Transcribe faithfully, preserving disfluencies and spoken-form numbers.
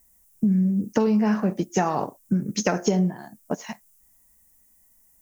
嗯，都应该会比较嗯比较艰难，我猜。